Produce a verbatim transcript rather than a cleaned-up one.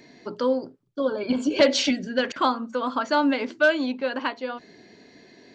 我都做了一些曲子的创作，好像每分一个它就要